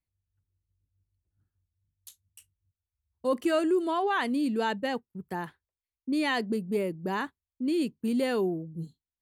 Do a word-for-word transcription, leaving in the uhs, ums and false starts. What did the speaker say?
Òkè Olúmọ wà ní ìlú Abẹ́òkúta ní agbègbè Ẹ̀gbá ní ìpínlẹ̀ Ògùn.